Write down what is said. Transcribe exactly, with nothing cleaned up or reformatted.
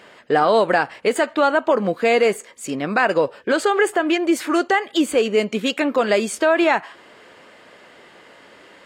La obra es actuada por mujeres, sin embargo, los hombres también disfrutan y se identifican con la historia.